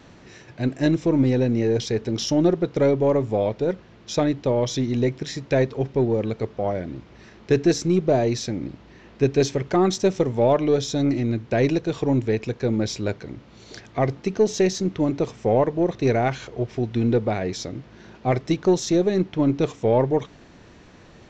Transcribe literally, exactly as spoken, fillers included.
In informele nedersettings sonder betroubare water, sanitasie, elektrisiteit of behoorlike paaie nie. Dit is nie behuising nie. Dit is verkanste verwaarlosing en 'n duidelike grondwetlike mislukking. Artikel sesentwintig waarborg die reg op voldoende behuising. Artikel sewe en twintig waarborg